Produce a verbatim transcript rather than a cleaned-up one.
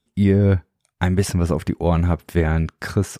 ihr ein bisschen was auf die Ohren habt, während Chris